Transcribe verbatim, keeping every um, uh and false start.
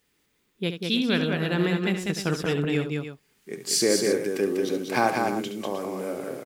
Y aquí verdaderamente se sorprendió. It said that there was a patent on uh,